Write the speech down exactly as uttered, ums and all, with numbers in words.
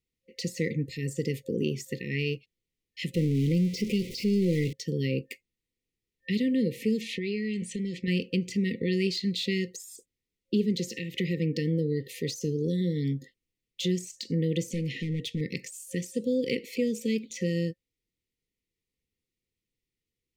to certain positive beliefs that I have been wanting to get to, or to like, I don't know, feel freer in some of my intimate relationships, even just after having done the work for so long, just noticing how much more accessible it feels like to